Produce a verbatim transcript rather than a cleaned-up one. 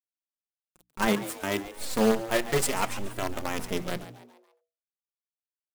I I sold I basically optioned the film to Lionsgate, but